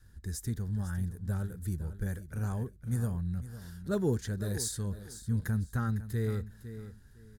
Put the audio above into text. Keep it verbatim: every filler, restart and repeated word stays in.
The State of Mind dal vivo per Raul Midon. La voce adesso di un cantante